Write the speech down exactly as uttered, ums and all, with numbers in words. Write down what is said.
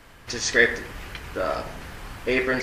Just scrape the, the apron